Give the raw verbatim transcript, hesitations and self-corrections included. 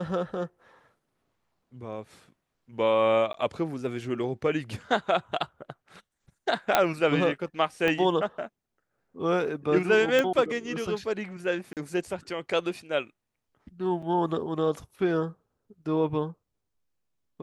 Bah, pff, bah après vous avez joué l'Europa League. Vous avez joué contre Au Marseille. moins, on a- Ouais, et Et bah vous nous, avez au même moins, pas on a, gagné on a cinq- l'Europa League, vous avez fait, vous êtes sorti en quart de finale. nous, au moins, on a, on a un trophée, hein, d'Europe, hein.